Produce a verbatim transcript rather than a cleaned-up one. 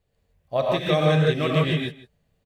ଅତି କମରେ ତିନୋଟି